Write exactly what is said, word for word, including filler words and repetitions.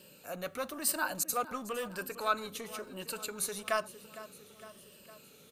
Nepletu-li se na Enceladu byly detekovány něco, něco, čemu se říká